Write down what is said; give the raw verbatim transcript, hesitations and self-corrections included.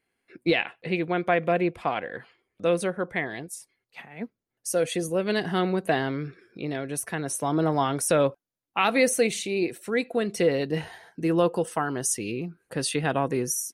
Yeah, he went by Buddy Potter. Those are her parents. Okay. So she's living at home with them, you know, just kind of slumming along. So obviously she frequented the local pharmacy because she had all these